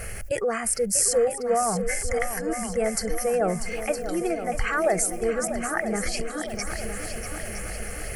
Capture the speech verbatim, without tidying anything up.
It lasted so long that food began to fail, and even in the palace there was not enough to eat.